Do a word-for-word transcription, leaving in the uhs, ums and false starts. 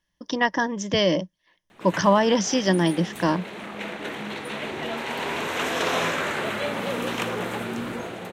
きな感じで、こう可愛らしいじゃないですか。